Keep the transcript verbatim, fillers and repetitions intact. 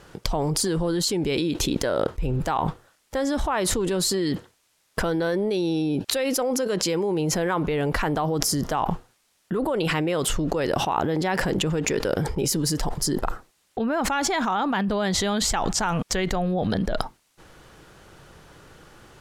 同志或是性别议题的频道，但是坏处就是可能你追踪这个节目名称让别人看到或知道，如果你还没有出柜的话，人家可能就会觉得你是不是同志吧。我没有发现好像蛮多人是用小账追踪我们的。